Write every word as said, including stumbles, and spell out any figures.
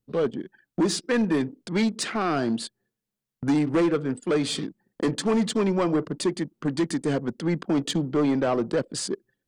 budget. We're spending three times the rate of inflation. In twenty twenty-one, we're predicted, predicted to have a three point two billion dollar deficit.